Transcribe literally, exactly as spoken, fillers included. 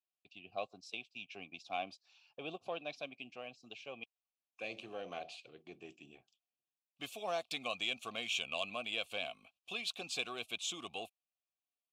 to health and safety during these times. And we look forward next time you can join us on the show. Thank you very much. Have a good day to you. Before acting on the information on Money F M, please consider if it's suitable